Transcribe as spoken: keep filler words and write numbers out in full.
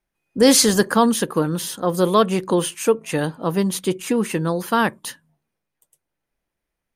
This is the consequence of the logical structure of institutional fact.